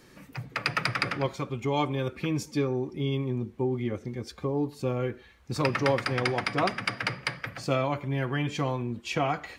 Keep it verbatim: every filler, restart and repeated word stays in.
locks up the drive. Now the pin's still in in the ball gear, I think that's called. So this whole drive's now locked up. So I can now wrench on the chuck